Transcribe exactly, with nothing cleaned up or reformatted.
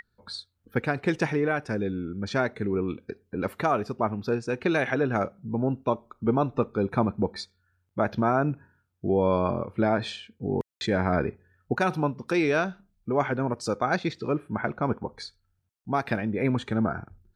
فكان كل تحليلاتها للمشاكل والافكار اللي تطلع في المسلسل كلها يحللها بمنطق بمنطق الكوميك بوكس باتمان وفلاش والاشياء هذه، وكانت منطقيه لواحد عمره تسعة عشر يشتغل في محل كوميك بوكس، ما كان عندي اي مشكله معها.